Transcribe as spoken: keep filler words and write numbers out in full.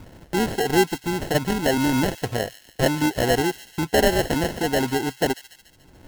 Is root Ki ಸಭಿ ಲೈನೆ enough high. ಅಲ್ಲಿ ಅವರು ಇತರರ ಸಮಸ್ಯೆಗಳಿಗೆ ಉತ್ತರ